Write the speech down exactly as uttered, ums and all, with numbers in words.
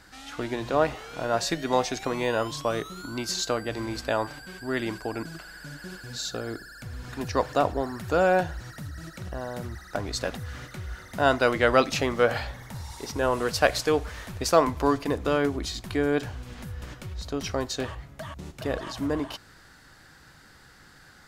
Before you're going to die. And I see the demolishers coming in. I'm just like, need to start getting these down. Really important. So, I'm going to drop that one there. And bang, it's dead. And there we go, relic chamber. It's now under attack still. They still haven't broken it though, which is good. Still trying to get as many...